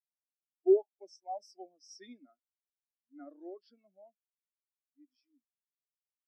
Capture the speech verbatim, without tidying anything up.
Бог послав свого Сина, народженого від жінки.